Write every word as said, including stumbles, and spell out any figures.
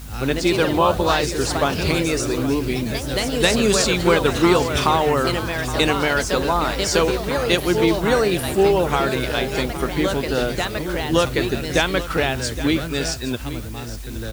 When it's either mobilized or spontaneously moving, then you see where the real power in America lies. So it would be really foolhardy, I think, for people to look at the Democrats' weakness in the